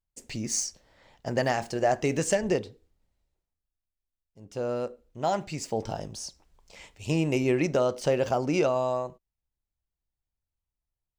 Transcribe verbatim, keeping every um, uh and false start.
peace, and then after that they descended into non-peaceful times.